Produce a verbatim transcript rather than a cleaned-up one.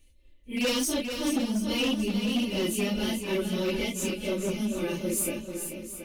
ৰিয়াসতখন মুম্বাই, দিল্লী, গাজিয়াবাদ আৰু নয়ডাত চিত্ৰগ্ৰহণ কৰা হৈছে।